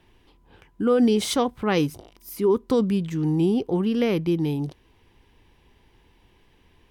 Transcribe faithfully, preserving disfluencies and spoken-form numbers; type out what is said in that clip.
ló ní Shoprite tí ó tóbi jù ní orílẹ̀-èdè Nàìjíríà.